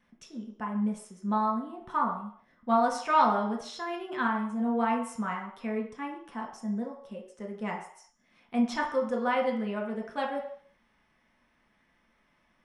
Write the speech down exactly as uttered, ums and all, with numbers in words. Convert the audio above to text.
Tea by Missus Molly and Polly, while Estralla, with shining eyes and a wide smile, carried tiny cups and little cakes to the guests, and chuckled delightedly over the clever